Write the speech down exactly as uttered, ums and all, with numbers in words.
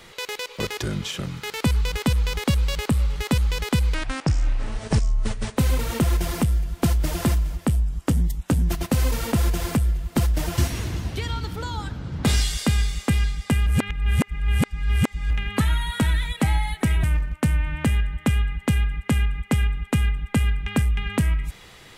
Attention.